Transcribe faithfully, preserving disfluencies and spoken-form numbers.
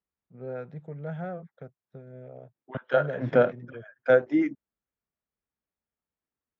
ب دي كلّها كانت وأنت حوالي أنت ألفين جنيه دلوقتي. أنت دي